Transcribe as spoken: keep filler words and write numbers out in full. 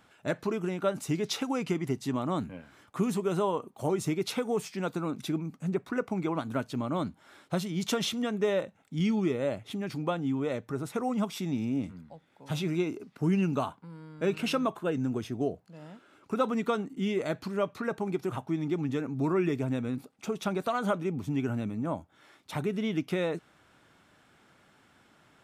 애플이 그러니까 세계 최고의 기업이 됐지만은 네. 그 속에서 거의 세계 최고 수준이었던 지금 현재 플랫폼 기업을 만들었지만은 사실 이천십 년대 이후에 십 년 중반 이후에 애플에서 새로운 혁신이 음. 사실 그게 보이는가에 음. 퀘션 마크가 있는 것이고 네. 그러다 보니까 이 애플이나 플랫폼 기업들이 갖고 있는 게 문제는 뭐를 얘기하냐면 초창기에 떠난 사람들이 무슨 얘기를 하냐면요. 자기들이 이렇게